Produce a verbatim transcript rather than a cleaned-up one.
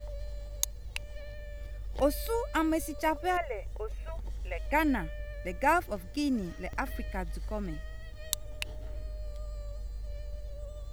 Osu amesitsatƒea le Osu le Ghana le Gulf of Guinea le Afrika dukɔ me.